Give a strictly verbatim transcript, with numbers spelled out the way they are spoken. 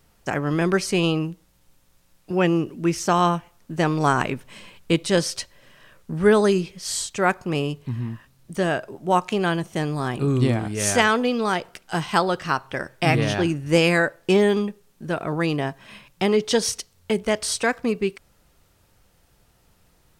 I remember seeing when we saw them live, it just really struck me, mm-hmm. the walking on a thin line. Ooh, yeah. yeah. Sounding like a helicopter actually yeah. there in the arena. And it just, it, that struck me because